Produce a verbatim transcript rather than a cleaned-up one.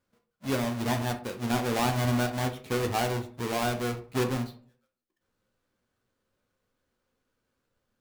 you know, you don't have to, you're not relying on him that much. Kerry Hyde is reliable. Gibbons.